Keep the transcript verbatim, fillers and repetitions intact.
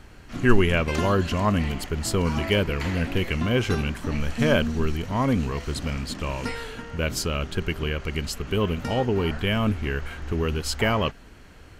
Here we have a large awning that's been sewn together. We're going to take a measurement from the head where the awning rope has been installed. That's uh, typically up against the building, all the way down here to where the scallop